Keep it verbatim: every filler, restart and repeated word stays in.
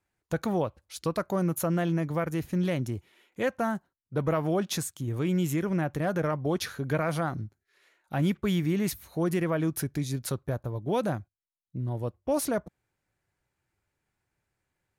Так вот, что такое Национальная гвардия Финляндии? Это добровольческие военизированные отряды рабочих и горожан. Они появились в ходе революции тысяча девятьсот пятого года, но вот после